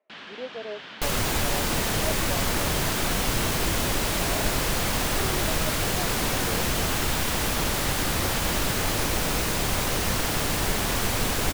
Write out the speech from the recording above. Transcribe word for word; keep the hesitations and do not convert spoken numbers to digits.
이래저래